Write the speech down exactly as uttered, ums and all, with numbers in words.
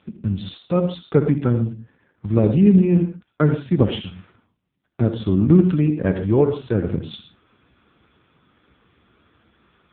Stabskapitan Vladimir Artsibashev, absolutely at your service.